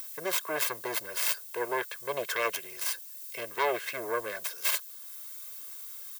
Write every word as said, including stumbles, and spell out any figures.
In this gruesome business, there lurked many tragedies, and very few romances.